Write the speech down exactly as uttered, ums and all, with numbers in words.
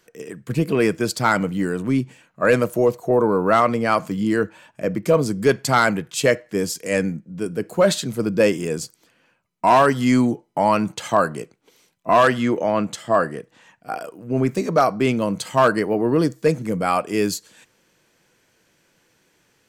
particularly at this time of year. As we are in the fourth quarter, we're rounding out the year, it becomes a good time to check this. And the, the question for the day is, are you on target? Are you on target? Uh, when we think about being on target, what we're really thinking about is